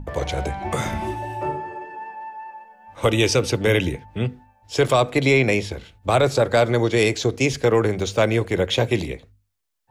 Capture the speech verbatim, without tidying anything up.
पहुंचा दे। और ये सब सिर्फ मेरे लिए? हुँ? सिर्फ आपके लिए ही नहीं सर, भारत सरकार ने मुझे एक सौ तीस करोड़ हिंदुस्तानियों की रक्षा के लिए